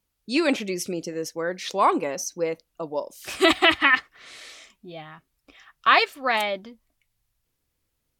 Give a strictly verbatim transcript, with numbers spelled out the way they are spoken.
You introduced me to this word, schlongus, with a wolf. Yeah. I've read